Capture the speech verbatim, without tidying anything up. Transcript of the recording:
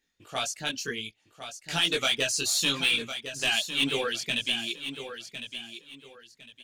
cross country, cross kind of I guess assuming kind of, I guess, that assuming, indoor is going to be indoor is going to be indoor is going to be